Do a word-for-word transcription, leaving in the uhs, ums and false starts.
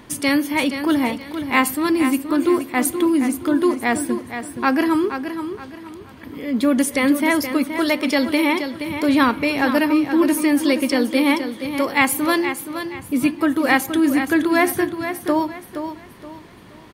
Distance है equal है S one is equal to S two is equal to S. अगर हम अगर हम जो डिस्टेंस है उसको इक्वल लेके चलते हैं तो यहाँ पे अगर हम टू डिस्टेंस लेके चलते हैं तो S one is equal to S two is equal to S. तो